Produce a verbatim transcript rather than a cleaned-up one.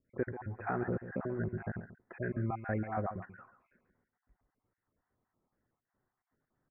tamilson ten Malayalam.